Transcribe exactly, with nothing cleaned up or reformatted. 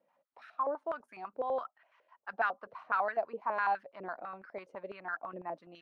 powerful example about the power that we have in our own creativity and our own imagination